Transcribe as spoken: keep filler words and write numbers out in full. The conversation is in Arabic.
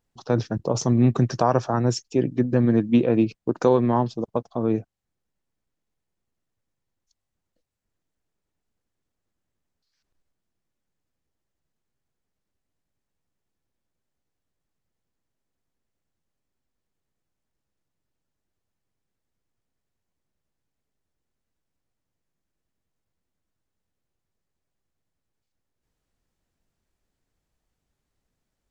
مختلفة. انت اصلا ممكن تتعرف على ناس كتير جدا من البيئة دي وتكون معاهم صداقات قوية.